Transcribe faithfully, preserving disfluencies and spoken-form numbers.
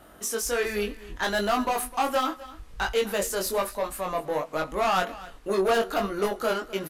Mister Soiri, and a number of other uh, investors who have come from abroad. We welcome local investors.